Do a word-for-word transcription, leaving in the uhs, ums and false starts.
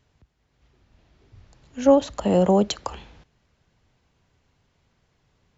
жесткая эротика